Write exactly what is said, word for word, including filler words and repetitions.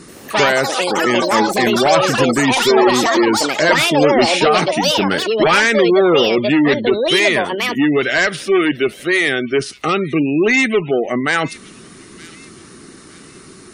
Press in, in, in Washington, D C is absolutely shocking to me. Why in the world you would defend, you would absolutely defend this unbelievable amount